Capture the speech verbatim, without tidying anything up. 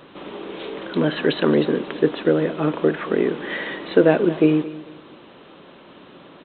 unless for some reason it's, it's really awkward for you. So that would be